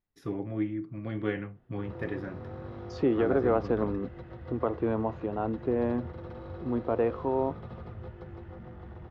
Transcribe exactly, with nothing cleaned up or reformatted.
Estuvo muy, muy bueno, muy interesante. Sí, yo Ojalá creo que va a sigamos ser pronto. un, un partido emocionante, muy parejo.